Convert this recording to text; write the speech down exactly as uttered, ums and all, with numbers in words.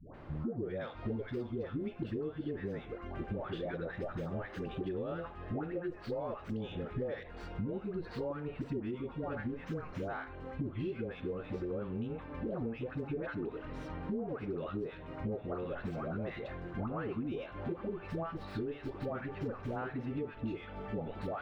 Como que eu vi que Deus de exemplo, o considerado a força marcante do ano, muitos esforços no café, muitos esforços que se ligam com a descansar, fugir da força do aninho e aumenta a temperatura. No mundo do lazer, no valor acima da média, a maioria depois de quatro sextos pode descansar e se divertir, como faz.